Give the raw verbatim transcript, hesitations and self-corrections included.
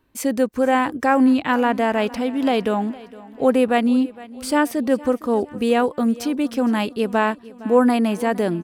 सोदोबफोरा गावनि आलादा रायथाइ बिलाइ दं, अदेबानि फिसा सोदोबफोरखौ बेयाव ओंथि बेखेवनाय एबा बरनायनाय जादों।